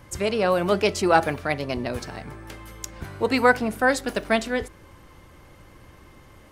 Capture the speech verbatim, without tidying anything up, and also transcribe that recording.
This video and we'll get you up and printing in no time. We'll be working first with the printer.